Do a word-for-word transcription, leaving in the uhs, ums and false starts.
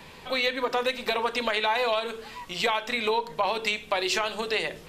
आपको ये भी बता दें कि गर्भवती महिलाएं और यात्री लोग बहुत ही परेशान होते हैं।